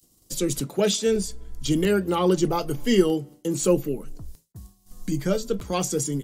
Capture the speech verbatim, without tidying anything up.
answers to questions, generic knowledge about the field, and so forth. Because the processing